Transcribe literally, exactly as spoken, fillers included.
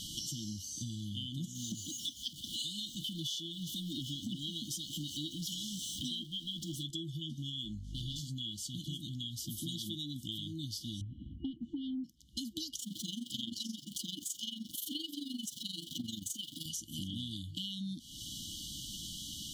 King. Uh, I'm not the kind of sharing thing that you've got in there, except for the eighties one. Yeah, what they do is they do hold mine, which is nice. You keep it nice and nice feeling of fullness, yeah. I've booked the plan, I'm down at the tents. Um, three of you in this plan, and that's it, basically. Oh, yeah. Um,